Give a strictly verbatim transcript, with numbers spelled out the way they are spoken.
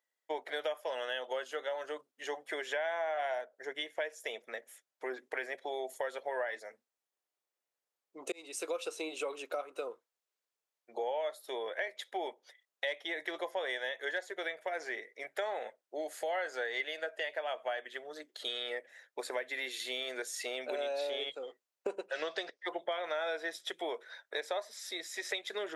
Pô, que nem eu tava falando, né? Eu gosto de jogar um jogo, jogo que eu já joguei faz tempo, né? Por, por exemplo, Forza Horizon. Entendi. Você gosta, assim, de jogos de carro, então? Gosto. É, tipo... É aquilo que eu falei, né? Eu já sei o que eu tenho que fazer. Então, o Forza, ele ainda tem aquela vibe de musiquinha. Você vai dirigindo, assim, bonitinho. É, então. Eu não tenho que me preocupar nada. Às vezes, tipo, é só se, se sentir no jogo.